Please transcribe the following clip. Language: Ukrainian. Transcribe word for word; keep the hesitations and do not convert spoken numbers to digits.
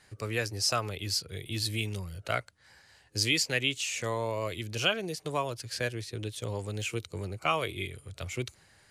пов'язані саме із, із війною, так? Звісна річ, що і в державі не існувало цих сервісів до цього, вони швидко виникали і там швидко